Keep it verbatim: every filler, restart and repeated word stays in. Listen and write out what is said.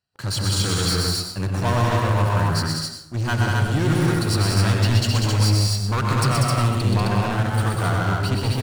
customer service, and the quality of our offerings, we have a beautifully designed nineteen twenties mercantile themed modern program where people